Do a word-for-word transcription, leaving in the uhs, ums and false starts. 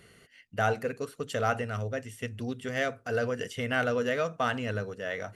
डाल करके उसको चला देना होगा, जिससे दूध जो है अब अलग हो जाए, छेना अलग हो जाएगा और पानी अलग हो जाएगा।